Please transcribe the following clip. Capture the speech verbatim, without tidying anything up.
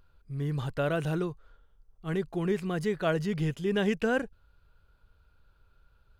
मी म्हातारा झालो आणि कोणीच माझी काळजी घेतली नाही तर?